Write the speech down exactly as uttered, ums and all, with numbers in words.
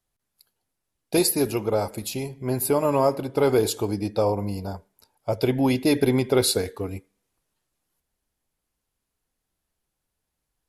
Testi agiografici menzionano altri tre vescovi di Taormina, attribuiti ai primi tre secoli.